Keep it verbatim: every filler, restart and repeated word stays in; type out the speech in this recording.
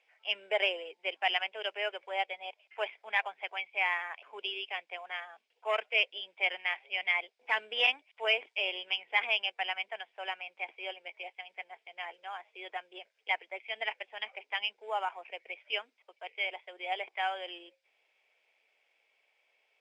en breve del Parlamento Europeo que pueda tener pues una consecuencia jurídica ante una corte internacional. También pues el mensaje en el Parlamento no solamente ha sido la investigación internacional, no, ha sido también la protección de las personas que están en Cuba bajo represión por parte de la seguridad del Estado del